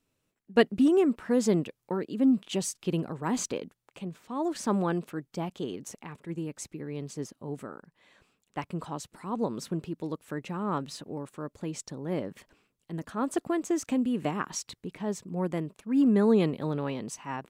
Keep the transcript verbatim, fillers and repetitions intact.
But being imprisoned or even just getting arrested can follow someone for decades after the experience is over. That can cause problems when people look for jobs or for a place to live. And the consequences can be vast because more than three million Illinoisans have